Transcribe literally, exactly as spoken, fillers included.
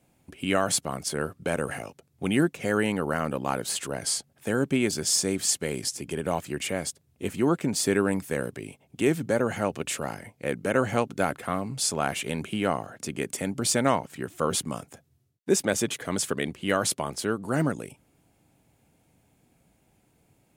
P R sponsor, BetterHelp. When you're carrying around a lot of stress, therapy is a safe space to get it off your chest. If you're considering therapy, give BetterHelp a try at betterhelp.com slash NPR to get ten percent off your first month. This message comes from N P R sponsor Grammarly.